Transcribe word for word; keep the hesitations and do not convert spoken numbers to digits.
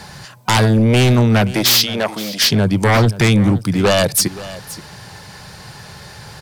almeno una decina, quindicina di volte in gruppi diversi.